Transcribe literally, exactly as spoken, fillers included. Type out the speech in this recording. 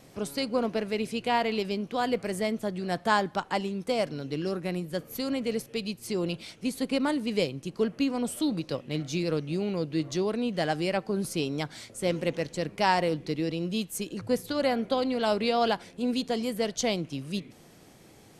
Proseguono per verificare l'eventuale presenza di una talpa all'interno dell'organizzazione delle spedizioni, visto che malviventi colpivano subito nel giro di uno o due giorni dalla vera consegna. Sempre per cercare ulteriori indizi, il questore Antonio Lauriola invita gli esercenti vittime